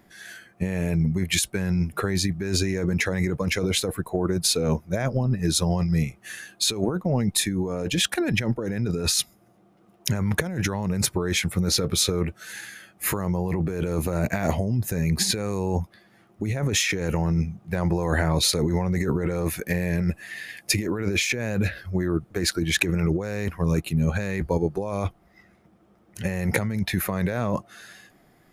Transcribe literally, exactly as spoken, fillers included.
And we've just been crazy busy. I've been trying to get a bunch of other stuff recorded, so that one is on me. So we're going to uh, just kind of jump right into this. I'm kind of drawing inspiration from this episode from a little bit of uh, at-home thing. So we have a shed on down below our house that we wanted to get rid of. And to get rid of the shed, we were basically just giving it away. We're like, you know, hey, blah, blah, blah. And coming to find out,